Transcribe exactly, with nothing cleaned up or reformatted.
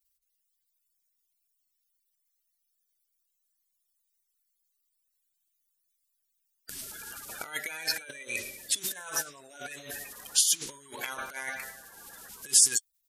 Alright guys, got a two thousand eleven Subaru Outback. This is